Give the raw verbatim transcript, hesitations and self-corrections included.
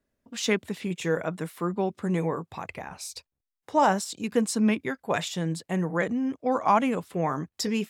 shape the future of the Frugalpreneur podcast. Plus, you can submit your questions in written or audio form to be